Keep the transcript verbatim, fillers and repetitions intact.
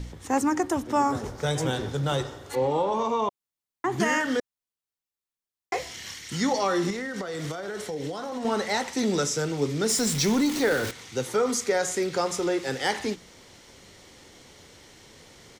אז מה כתוב פה? Thanks, man. Good night. Oh! You are hereby invited for one-on-one acting lesson with Missus Judy Kerr, the film's casting consulate and acting...